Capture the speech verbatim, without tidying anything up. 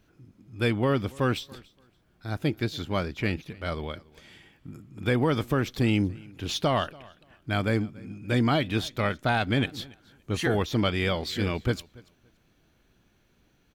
they were the first, I think this is why they changed it, by the way. They were the first team to start. Now, they they might just start five minutes before sure. somebody else, you know, Pittsburgh.